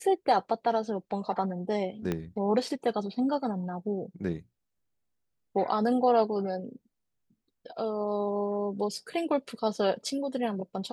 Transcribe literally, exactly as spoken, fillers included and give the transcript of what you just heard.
학생 때 아빠 따라서 몇 번 가봤는데, 네, 뭐 어렸을 때 가서 생각은 안 나고, 네, 뭐 아는 거라고는, 어, 뭐 스크린 골프 가서 친구들이랑 몇 번